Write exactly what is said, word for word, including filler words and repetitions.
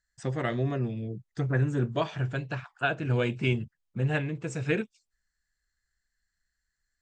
سفر عموما وتروح بقى تنزل البحر، فانت حققت الهوايتين، منها ان انت سافرت